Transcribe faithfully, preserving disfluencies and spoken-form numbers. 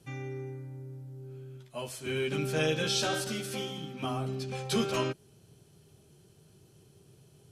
Auf ödem Felde schafft die Viehmagd, tut ob